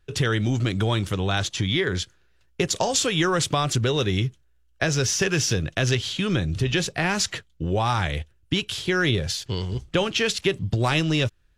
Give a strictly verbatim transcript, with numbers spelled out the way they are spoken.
military movement going for the last two years. It's also your responsibility as a citizen, as a human, to just ask why. Be curious. Mm-hmm. Don't just get blindly